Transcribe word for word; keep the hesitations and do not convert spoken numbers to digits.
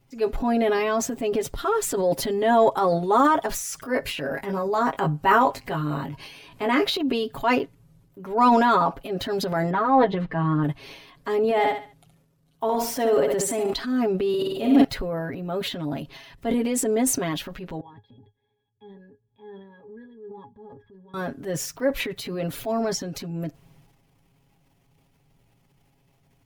That's a good point, and I also think it's possible to know a lot of Scripture and a lot about God and actually be quite grown up in terms of our knowledge of God, and yet also at the same time be immature emotionally. But it is a mismatch for people watching. And, and uh, really we want both. We want the Scripture to inform us and to